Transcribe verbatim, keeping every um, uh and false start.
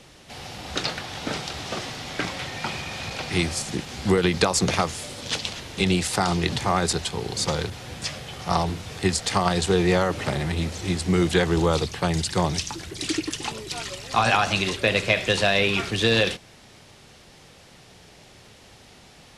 He really doesn't have any family ties at all, so um, his tie is really the aeroplane. I mean, he, he's moved everywhere the plane's gone. I, I think it is better kept as a preserve.